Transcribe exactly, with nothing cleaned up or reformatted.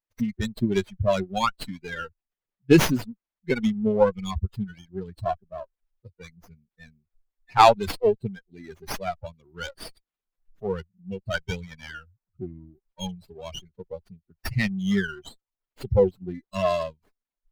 deep into it as you probably want to there. This is going to be more of an opportunity to really talk about the things and, and how this ultimately is a slap on the wrist for a multi-billionaire who owns the Washington football team for ten years, supposedly, of